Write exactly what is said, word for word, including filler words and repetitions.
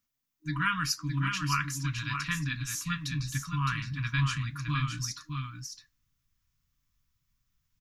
The grammar school in which Laxton had attended slipped into decline and eventually closed.